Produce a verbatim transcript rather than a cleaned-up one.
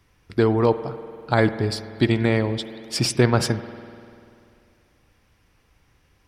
de Europa, Alpes, Pirineos, sistemas centrales.